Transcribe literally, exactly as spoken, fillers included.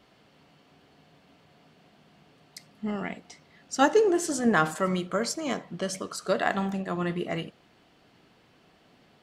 All right. So I think this is enough for me personally. This looks good. I don't think I want to be editing